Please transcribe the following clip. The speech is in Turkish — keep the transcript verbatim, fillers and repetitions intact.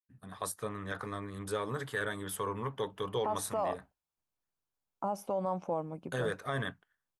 Hani hastanın yakınlarının imza alınır ki herhangi bir sorumluluk doktorda olmasın diye. Hasta hasta olan formu gibi. Evet, aynen.